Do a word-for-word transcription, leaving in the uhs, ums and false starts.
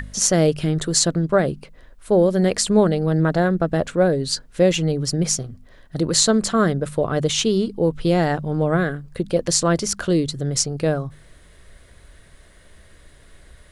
Say came to a sudden break, for the next morning when Madame Babette rose, Virginie was missing, and it was some time before either she or Pierre or Morin could get the slightest clue to the missing girl.